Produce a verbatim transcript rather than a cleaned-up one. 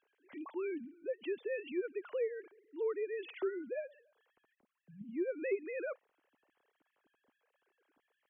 conclude that just as you have declared, Lord, it is true that you have made men up